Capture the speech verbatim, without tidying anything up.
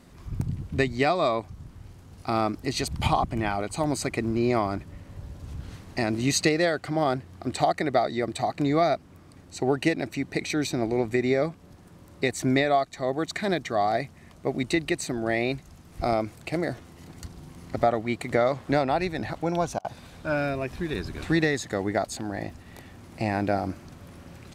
the yellow um, is just popping out. It's almost like a neon. And you stay there, come on. I'm talking about you, I'm talking you up. So we're getting a few pictures and a little video. It's mid-October, it's kind of dry, but we did get some rain. Um, come here. About a week ago. No, not even, when was that? Uh, like three days ago. Three days ago we got some rain. And um,